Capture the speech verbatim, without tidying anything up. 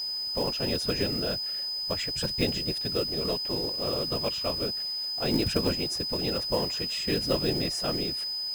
połączenie codzienne właśnie przez pięć dni w tygodniu lotu do Warszawy, a inni przewoźnicy powinni nas połączyć z nowymi miejscami w